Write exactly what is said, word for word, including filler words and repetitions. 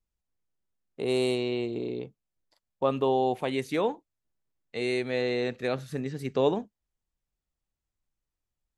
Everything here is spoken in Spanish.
Eh, Cuando falleció, eh, me entregaron sus cenizas y todo.